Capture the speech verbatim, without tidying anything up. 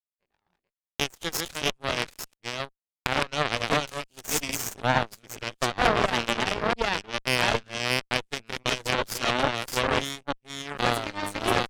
It's just kind of like, you know, I don't know. I don't know what you see slabs and stuff. Oh, right. Yeah. And uh, I think they might as well sell us. Let's give us a gift.